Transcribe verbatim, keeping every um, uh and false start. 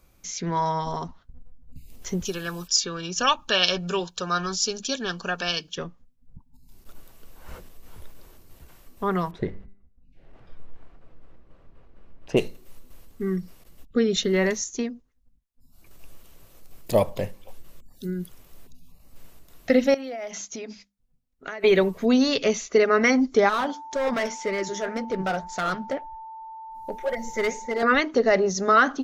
Bellissimo sentire le emozioni. Troppe è brutto, ma non sentirne è ancora peggio. O no? Sì, sì, Mm. Quindi sceglieresti? troppe. Mm. Preferiresti avere un Q I estremamente alto ma essere socialmente imbarazzante? Oppure essere estremamente carismatico